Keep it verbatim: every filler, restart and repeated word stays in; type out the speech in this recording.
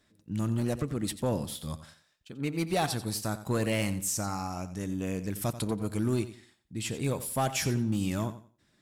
non, non gli ha proprio risposto. Cioè, mi, mi piace questa coerenza del, del fatto proprio che lui dice io faccio il mio